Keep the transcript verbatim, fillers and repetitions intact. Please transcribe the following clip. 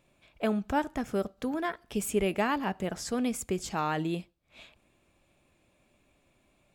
È un portafortuna che si regala a persone speciali.